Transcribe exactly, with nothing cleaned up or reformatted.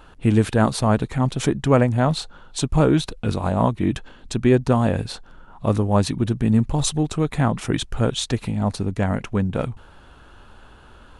He lived outside a counterfeit dwelling house, supposed, as I argued, to be a dyer's. Otherwise it would have been impossible to account for his perch sticking out of the garret window.